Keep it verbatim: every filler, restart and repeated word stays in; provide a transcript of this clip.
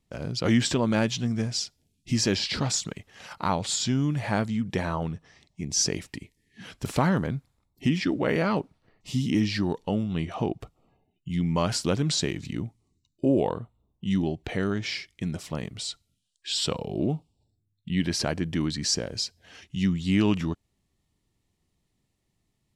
says, are you still imagining this? He says, trust me, I'll soon have you down in safety. The fireman, he's your way out. He is your only hope. You must let him save you, or you will perish in the flames. So, you decide to do as he says. You yield your